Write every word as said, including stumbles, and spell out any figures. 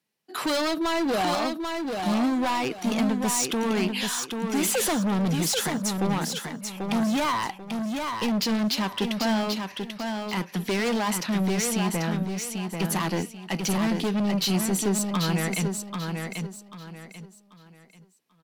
Quill of my will, Quill of my will, you write the you end of the story. Of the story. This is a woman who's transformed. transformed. And yet, and yet, in John chapter twelve, chapter twelve, at the very last time we see them, we see them, it's at a, a dinner given in Jesus' honor and honor and honor and honor.